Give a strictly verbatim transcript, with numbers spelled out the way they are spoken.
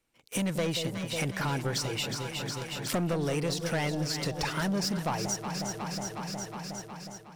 Innovation and conversation, from the latest trends to timeless advice.